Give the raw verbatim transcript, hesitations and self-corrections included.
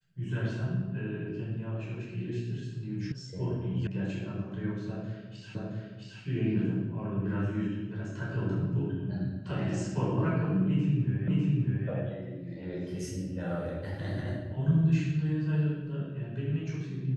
yüzersen, eee, kendini yavaş yavaş geliştirirsin diye düşünüyorum. Spor iyi gerçek anlamda yoksa işte, işte suya girdim, orada biraz yüzdüm, biraz takıldım. Bu tabii ki Evet. spor olarak kabul edilmiyor ya edilmiyor yani. Kabul edilmiyor. Evet, kesinlikle abi. Onun dışında yaz aylarında yani benim en çok sevdiğim